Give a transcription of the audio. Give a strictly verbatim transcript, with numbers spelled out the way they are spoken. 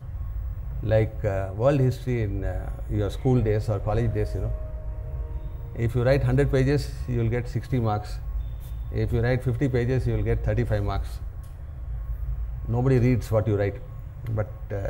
like uh, world history in uh, your school days or college days, you know. If you write one hundred pages, you will get sixty marks. If you write fifty pages, you will get thirty-five marks. Nobody reads what you write, but uh,